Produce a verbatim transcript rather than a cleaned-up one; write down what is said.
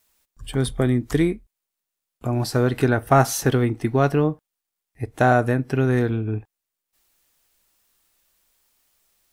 Show Spanning Tree. Vamos a ver que la faz cero veinticuatro está dentro del